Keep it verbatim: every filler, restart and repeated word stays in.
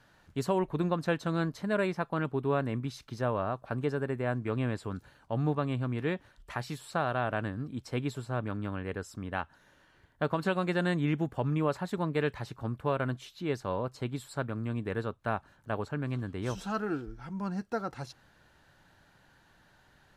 이 서울고등검찰청은 채널A 사건을 보도한 엠비씨 기자와 관계자들에 대한 명예훼손, 업무방해 혐의를 다시 수사하라라는 이 재기수사 명령을 내렸습니다. 검찰 관계자는 일부 법리와 사실관계를 다시 검토하라는 취지에서 재기수사 명령이 내려졌다라고 설명했는데요. 수사를 한번 했다가 다시